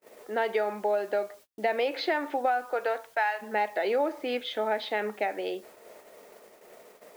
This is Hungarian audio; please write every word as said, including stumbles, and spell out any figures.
Nagyon boldog, de mégsem fuvalkodott fel, mert a jó szív sohasem kevés.